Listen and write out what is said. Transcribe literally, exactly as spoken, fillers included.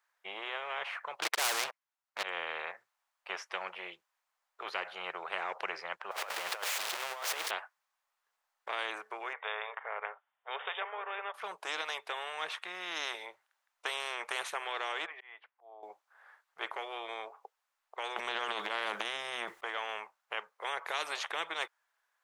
E eu acho complicado, hein? É, questão de usar dinheiro real, por exemplo, lá pra dentro, eu acho que não vão aceitar. Mas boa ideia, hein, cara. Você já morou aí na fronteira, né? Então acho que tem, tem essa moral aí de, tipo, ver qual, qual o melhor lugar ali, pegar um, é uma casa de câmbio, né?